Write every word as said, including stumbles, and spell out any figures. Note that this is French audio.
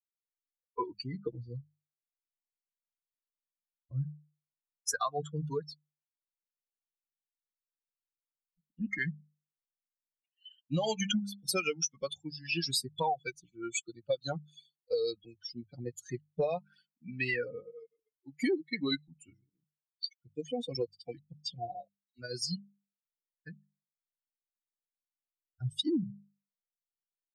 Ok, comment ça? Ouais. C'est avant ton poète? Ok. Non, du tout. C'est pour ça, j'avoue, je peux pas trop juger. Je sais pas, en fait. Je, je connais pas bien. Euh, donc, je me permettrai pas. Mais, euh, ok, ok, bah écoute, je, je te fais confiance. Hein, j'aurais peut-être envie de partir en, en Asie. Ouais. Un film?